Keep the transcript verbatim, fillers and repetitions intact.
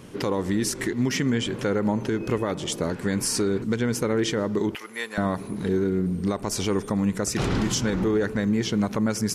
torowisk, musimy te remonty prowadzić, tak? Więc będziemy starali się, aby utrudnienia dla pasażerów komunikacji publicznej były jak najmniejsze, natomiast